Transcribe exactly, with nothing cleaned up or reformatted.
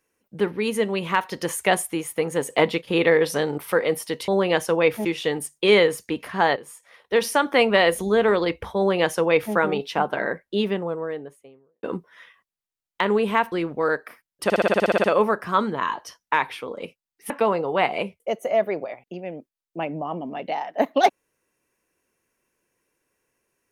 the reason we have to discuss these things as educators and for institutions pulling us away from institutions is because there's something that is literally pulling us away from mm-hmm. each other, even when we're in the same room. And we have to work to, to, to, to overcome that, actually. It's not going away. It's everywhere. Even my mom and my dad. like